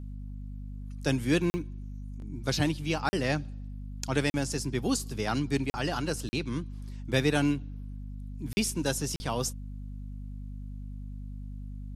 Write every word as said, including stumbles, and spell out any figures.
dann würden wahrscheinlich wir alle, oder wenn wir uns dessen bewusst wären, würden wir alle anders leben, weil wir dann wissen, dass es sich aus